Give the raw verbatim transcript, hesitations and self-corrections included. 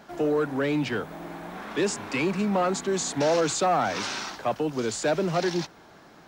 Ford Ranger. This dainty monster's smaller size, coupled with a seven hundred